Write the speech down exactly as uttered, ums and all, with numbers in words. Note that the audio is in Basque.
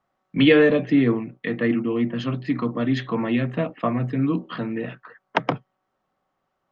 Mila bederatziehun eta hirurogeita zortziko Parisko maiatza famatzen du jendeak.